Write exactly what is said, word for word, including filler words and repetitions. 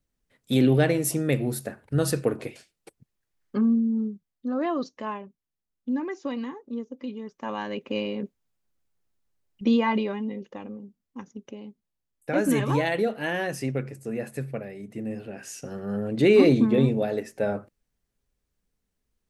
Y el lugar en sí me gusta, no sé por qué. Mm, lo voy a buscar. No me suena, y eso que yo estaba de que diario en el Carmen. Así que, ¿es ¿Estabas de nuevo? diario? Ah, sí, porque estudiaste por ahí, tienes razón. Yo, i- yo Ujú. igual estaba.